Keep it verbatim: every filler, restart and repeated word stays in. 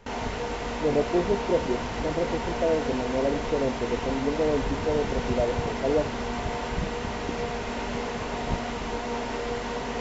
Los recursos propios son representados de manera diferente dependiendo del tipo de propiedad empresarial.